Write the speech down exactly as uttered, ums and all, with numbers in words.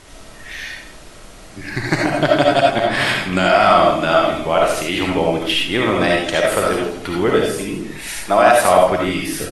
Não, não, embora seja um bom motivo, né? Quero fazer um tour, assim, não é só por isso.